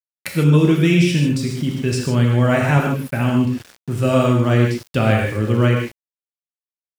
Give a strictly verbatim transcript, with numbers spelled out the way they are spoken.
the motivation to keep this going, or I haven't found the right diet or the right